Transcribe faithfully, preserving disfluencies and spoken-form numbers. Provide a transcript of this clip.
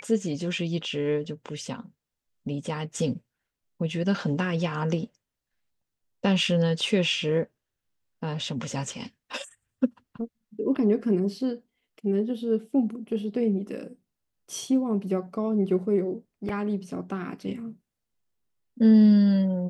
自己就是一直就不想离家近，我觉得很大压力。但是呢，确实，呃，省不下钱。我感觉可能是，可能就是父母就是对你的期望比较高，你就会有压力比较大，这样。嗯，